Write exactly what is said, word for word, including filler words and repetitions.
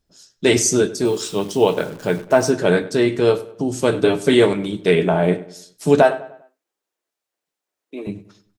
类似就合作的，可但是可能这一个部分的费用你得来负担。嗯，